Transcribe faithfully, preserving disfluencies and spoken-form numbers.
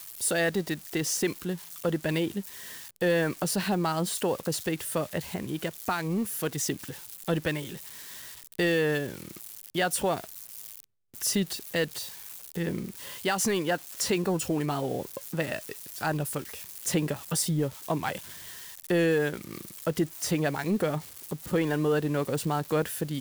så er det det, det simple og det banale. Øhm, og så har jeg meget stor respekt for, at han ikke er bange for det simple og det banale. Øhm, jeg tror tit, at øhm, jeg er sådan en, jeg tænker utrolig meget over, hvad andre folk tænker og siger om mig. Øhm, og det tænker jeg mange gør. Og på en eller anden måde er det nok også meget godt, fordi